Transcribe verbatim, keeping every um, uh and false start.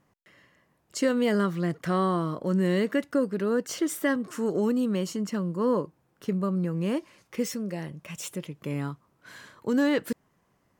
주현미의 러브레터 오늘 끝곡으로 칠삼구오님의 신청곡 김범용의 그 순간 같이 들을게요. 오늘